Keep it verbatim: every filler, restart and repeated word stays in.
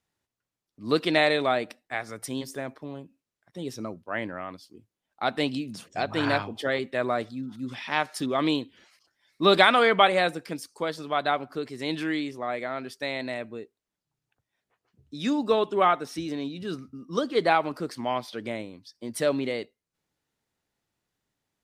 looking at it like as a team standpoint, I think it's a no-brainer, honestly. I think you I wow. think that's a trade that like you you have to. I mean, look, I know everybody has the questions about Dalvin Cook, his injuries. Like, I understand that, but you go throughout the season and you just look at Dalvin Cook's monster games and tell me that